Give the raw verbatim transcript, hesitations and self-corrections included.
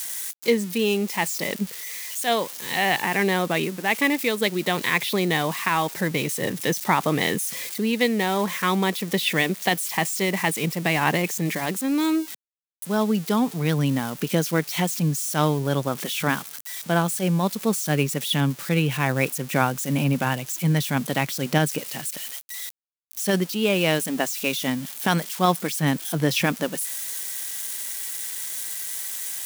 is being tested. So uh, I don't know about you, but that kind of feels like we don't actually know how pervasive this problem is. Do we even know how much of the shrimp that's tested has antibiotics and drugs in them? Well, we don't really know because we're testing so little of the shrimp. But I'll say multiple studies have shown pretty high rates of drugs and antibiotics in the shrimp that actually does get tested. So the G A O's investigation found that twelve percent of the shrimp that was